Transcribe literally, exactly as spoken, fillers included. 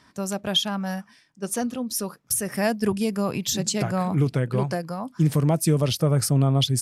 to zapraszamy do Centrum Psyche drugiego i trzeciego tak, lutego. lutego. Informacje o warsztatach są na naszej